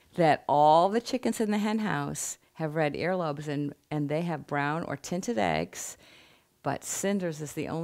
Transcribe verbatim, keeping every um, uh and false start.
that all the chickens in the hen house have red earlobes, and, and they have brown or tinted eggs, but Cinder's is the only